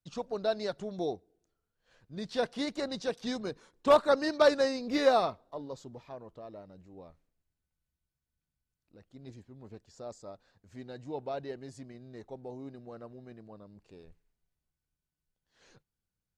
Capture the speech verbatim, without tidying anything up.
kichopo ndani ya tumbo, ni cha kike ni cha kiume, toka mimba inaingia, Allah subhanahu wa ta'ala anajua. Lakini vipimo vya kisasa vinajua baada ya miezi minne kwamba huyu ni mwanamume ni mwanamke.